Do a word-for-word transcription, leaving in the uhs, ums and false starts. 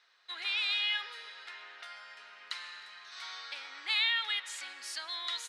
him, and now it seems so